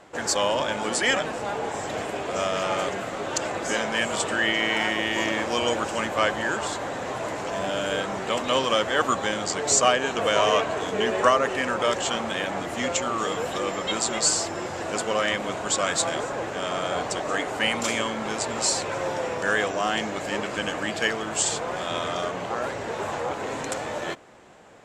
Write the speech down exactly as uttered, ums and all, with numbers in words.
Arkansas and Louisiana. Uh, been in the industry a little over twenty-five years, and don't know that I've ever been as excited about a new product introduction and the future of, of a business as what I am with Precise now. Uh, it's a great family-owned business, very aligned with independent retailers. Um,